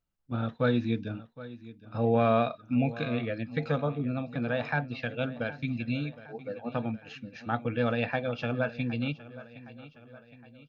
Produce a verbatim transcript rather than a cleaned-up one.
ما كويس جدا. هو ممكن يعني الفكره برضو ان انا ممكن الاقي حد شغال ب ألفين جنيه، و- يعني هو طبعا مش مش معاه كليه ولا اي حاجه، وشغال ب ألفين جنيه